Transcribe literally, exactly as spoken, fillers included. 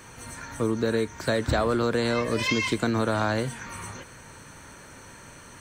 और उधर एक साइड चावल हो रहे हैं और इसमें चिकन हो रहा है।